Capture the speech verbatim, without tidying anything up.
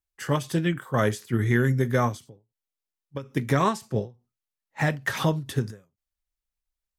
trusted in Christ through hearing the gospel, but the gospel had come to them.